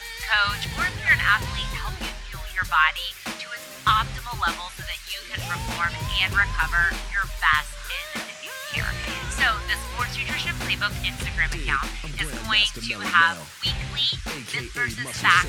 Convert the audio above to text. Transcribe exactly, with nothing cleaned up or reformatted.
coach, or if you're an athlete, help you fuel your body to its optimal level so that you can perform and recover your best in the new year. So the Sports Nutrition Playbook Instagram account is going to have weekly myth versus fact